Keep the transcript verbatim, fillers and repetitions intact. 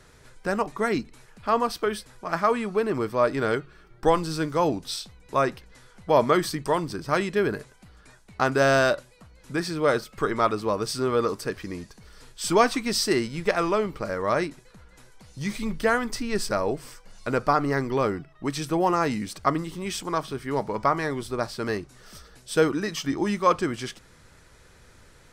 They're not great. How am I supposed to, like, how are you winning with, like, you know, bronzes and golds? Like, well, mostly bronzes. How are you doing it? And uh, this is where it's pretty mad as well. This is another little tip you need. So as you can see, you get a loan player, right? You can guarantee yourself an Aubameyang loan, which is the one I used. I mean, you can use someone else if you want, but Aubameyang was the best for me. So literally, all you got to do is just